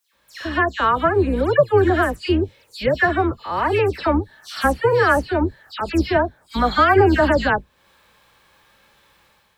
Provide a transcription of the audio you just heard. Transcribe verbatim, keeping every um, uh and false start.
सः तावान् विनोदपूर्णः अस्ति यत् अहम् आलेखं हसन् आसम् अपि च महानन्दः जातः।